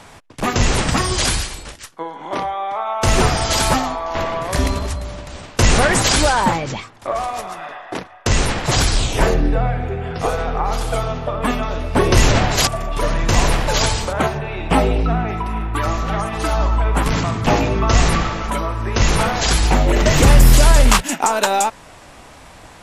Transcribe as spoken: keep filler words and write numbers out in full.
First blood. Out of